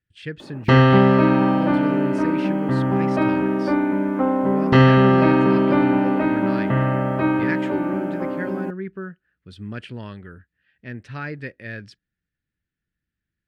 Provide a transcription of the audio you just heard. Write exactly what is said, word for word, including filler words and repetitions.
Chips and jerky, ultimate insatiable spice tolerance. Well, never really dropped on the roll overnight. The actual road to the Carolina Reaper was much longer and tied to Ed's